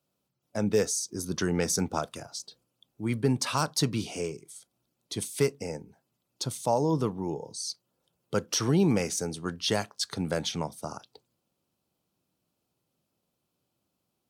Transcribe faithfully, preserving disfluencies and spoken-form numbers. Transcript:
And this is the Dream Mason Podcast. We've been taught to behave, to fit in, to follow the rules, but Dream Masons reject conventional thought.